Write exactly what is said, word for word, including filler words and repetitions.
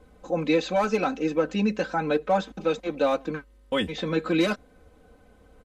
om deur Swaziland, Eswatini te gaan. My paspoort was nie op datum nie, so my kollega